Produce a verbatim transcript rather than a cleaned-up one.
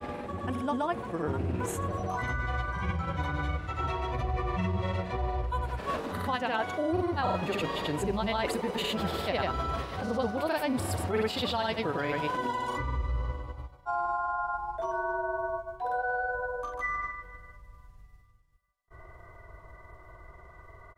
and libraries. Find out all our objections in my exhibition here at the world-famous British Library.